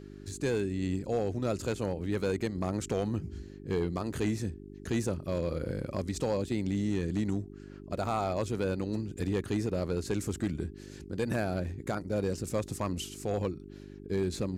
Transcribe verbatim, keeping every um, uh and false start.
eksisteret i over et hundrede og halvtreds år. Vi har været igennem mange storme, øh, mange krise, kriser, og, øh, og vi står også en lige, lige nu. Og der har også været nogle af de her kriser, der har været selvforskyldte. Men den her gang, der er det altså først og fremmest forhold, øh, som